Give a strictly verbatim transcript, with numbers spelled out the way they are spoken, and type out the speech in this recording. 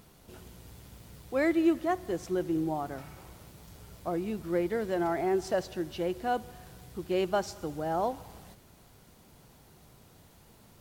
Where do you get this living water? Are you greater than our ancestor Jacob, who gave us the well?